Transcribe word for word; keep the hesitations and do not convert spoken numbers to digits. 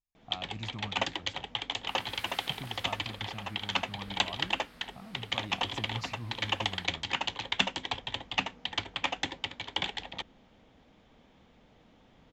Uh, they just don't want to do the first step. I think it's five to ten percent of people that don't want to be bothered. Um, but yeah, I'd say most people really do want to know.